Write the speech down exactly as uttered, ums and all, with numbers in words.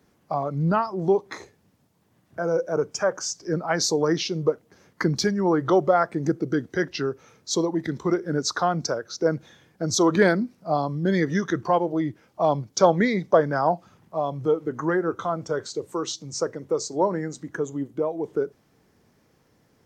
uh, not look at a, at a text in isolation, but continually go back and get the big picture so that we can put it in its context. And and so again, um, many of you could probably um, tell me by now um, the, the greater context of First and Second Thessalonians because we've dealt with it